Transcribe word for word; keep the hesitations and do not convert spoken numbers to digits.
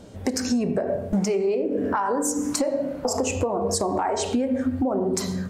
Betrieb, D als T ausgesprochen, zum Beispiel Mund.